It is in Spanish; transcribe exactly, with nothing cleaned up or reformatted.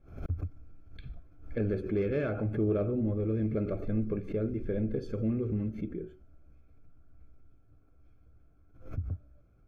El despliegue ha configurado un modelo de implantación policial diferente según los municipios.